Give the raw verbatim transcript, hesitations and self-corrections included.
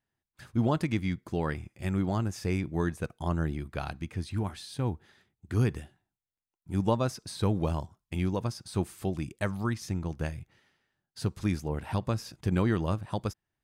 We want to give you glory, and we want to say words that honor you, God, because you are so good. You love us so well, and you love us so fully every single day. So please, Lord, help us to know your love. Help us